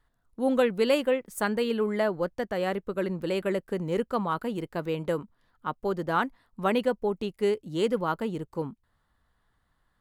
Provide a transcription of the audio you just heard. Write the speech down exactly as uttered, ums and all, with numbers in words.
உங்கள் விலைகள் சந்தையில் உள்ள ஒத்த தயாரிப்புகளின் விலைகளுக்கு நெருக்கமாக இருக்க வேண்டும், அப்போதுதான் வணிகப் போட்டிக்கு ஏதுவாக இருக்கும்.